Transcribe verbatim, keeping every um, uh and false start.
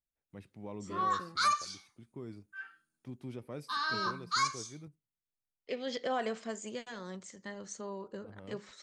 Mas, tipo, aluguel, assim, Sim. sabe? Esse tipo de coisa. Tu, tu já faz esse controle, Sim. assim, na tua vida? Eu, olha, eu fazia antes, né? Eu sou, eu, eu Aham.